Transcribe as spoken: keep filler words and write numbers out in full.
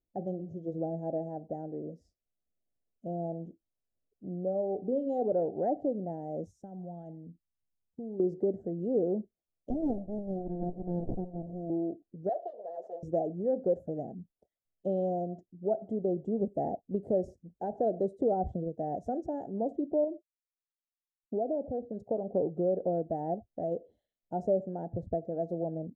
I think you should just learn how to have boundaries. And know, being able to recognize someone who is good for you and who recognizes that you're good for them. And what do they do with that? Because I feel like there's two options with that. Sometimes, most people, whether a person's quote unquote good or bad, right? I'll say from my perspective as a woman,